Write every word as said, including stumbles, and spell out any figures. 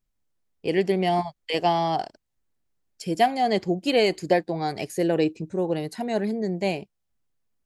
예를 들면 내가 재작년에 독일에 두 달 동안 엑셀러레이팅 프로그램에 참여를 했는데